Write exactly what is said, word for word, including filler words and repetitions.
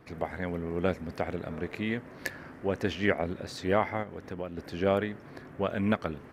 البحرين والولايات المتحدة الأمريكية، وتشجيع السياحة والتبادل التجاري والنقل.